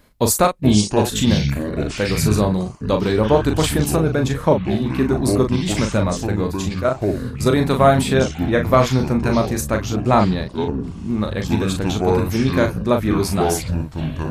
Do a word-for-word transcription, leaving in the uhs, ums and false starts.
Ostatni odcinek tego sezonu Dobrej Roboty poświęcony będzie hobby i kiedy uzgodniliśmy temat tego odcinka, zorientowałem się, jak ważny ten temat jest także dla mnie i, no, jak widać także po tych wynikach, dla wielu z nas.